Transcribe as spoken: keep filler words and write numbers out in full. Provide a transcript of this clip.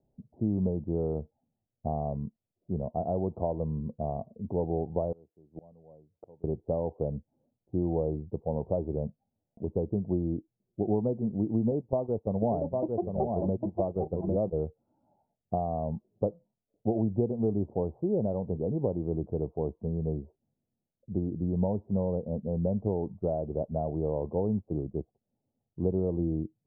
two major, um, you know, I, I would call them uh, global viruses. One was COVID itself, and two was the former president, which I think we we're making. We, we made progress on one, progress on one, making progress on the other. Um, but what we didn't really foresee, and I don't think anybody really could have foreseen, is the the emotional and, and mental drag that now we are all going through. Just literally